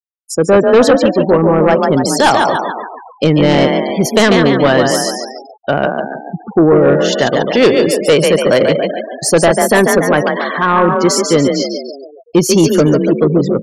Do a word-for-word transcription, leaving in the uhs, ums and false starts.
So there, those are people who are more like himself, in that his family was uh, poor shtetl Jews, basically. So that sense of like how distant is he from the people he's